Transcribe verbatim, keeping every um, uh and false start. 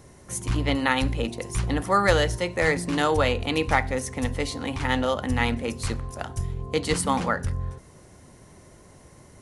to even nine pages. And if we're realistic, there is no way any practice can efficiently handle a nine page superfill. It just won't work.